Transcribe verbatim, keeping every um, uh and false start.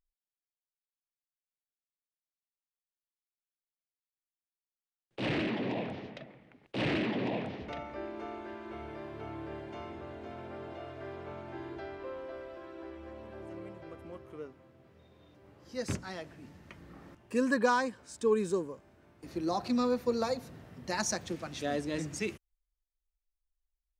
But more cruel. Yes, I agree. Kill the guy, story's over. If you lock him away for life, that's actual punishment. Guys, guys, see.